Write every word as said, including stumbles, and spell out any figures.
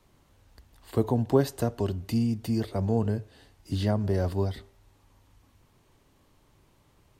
Fue compuesta por Dee Dee Ramone y Jan Beaver.